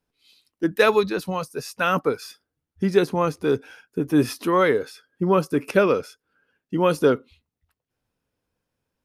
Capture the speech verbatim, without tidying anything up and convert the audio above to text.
The devil just wants to stomp us. He just wants to, to destroy us. He wants to kill us. He wants to